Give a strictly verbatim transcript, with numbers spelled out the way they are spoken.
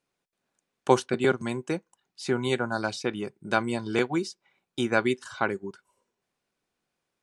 Posteriormente, se unieron a la serie Damian Lewis y David Harewood.